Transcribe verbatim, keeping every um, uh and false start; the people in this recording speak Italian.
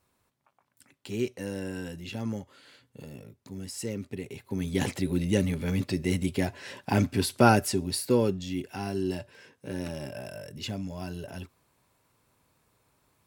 che, ehm, diciamo, ehm, come sempre e come gli altri quotidiani ovviamente dedica ampio spazio quest'oggi al ehm, diciamo al al